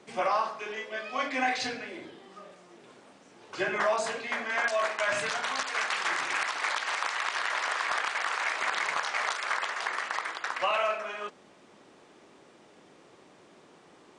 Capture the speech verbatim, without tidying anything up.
फराख दिली में कोई कनेक्शन नहीं है, जेनरोसिटी में और पैसे में कोई कनेक्शन नहीं है। बहरहाल मैं